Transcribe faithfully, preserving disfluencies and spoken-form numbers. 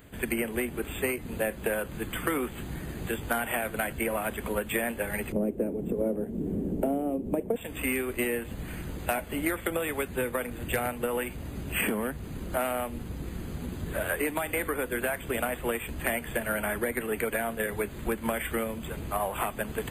to be in league with Satan, that uh, the truth does not have an ideological agenda or anything like that whatsoever. Uh, my question to you is, uh, you're familiar with the writings of John Lilly? Sure. Um, uh, in my neighborhood, there's actually an isolation tank center, and I regularly go down there with, with mushrooms, and I'll hop into